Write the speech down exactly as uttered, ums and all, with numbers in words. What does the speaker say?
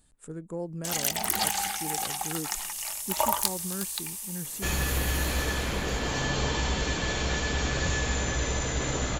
For the gold medal, he executed a group, which he called Mercy, interceding.